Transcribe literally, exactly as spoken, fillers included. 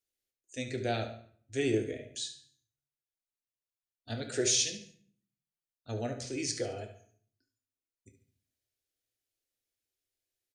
think about video games. I'm a Christian. I want to please God.